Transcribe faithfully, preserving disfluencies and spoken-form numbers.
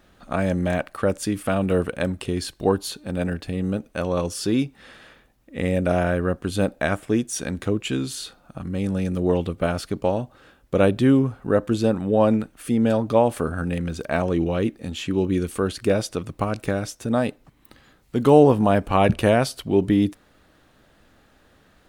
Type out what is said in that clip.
I am Matt Kretze, founder of M K Sports and Entertainment, L L C, and I represent athletes and coaches, uh, mainly in the world of basketball. But I do represent one female golfer. Her name is Allie White, and she will be the first guest of the podcast tonight. The goal of my podcast will be